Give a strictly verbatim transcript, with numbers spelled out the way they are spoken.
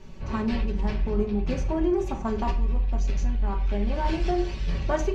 स्थानीय विधायक कोड़ी मुकेश कोहली ने सफलतापूर्वक प्रशिक्षण प्राप्त करने वाले